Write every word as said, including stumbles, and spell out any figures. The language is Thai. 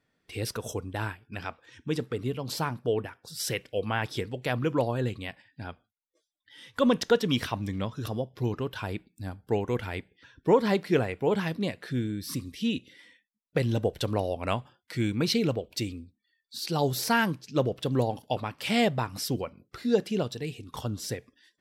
เทสกับคนได้นะครับไม่จำเป็นที่ต้องสร้างโปรดักต์เสร็จออกมาเขียนโปรแกรมเรียบร้อยอะไรเงี้ยนะครับก็มันก็จะมีคำหนึ่งเนาะคือคำว่า prototype นะครับ prototype prototype คืออะไร prototype เนี่ยคือสิ่งที่เป็นระบบจำลองเนาะคือไม่ใช่ระบบจริงเราสร้างระบบจำลองออกมาแค่บางส่วนเพื่อที่เราจะได้เห็นคอนเซปต์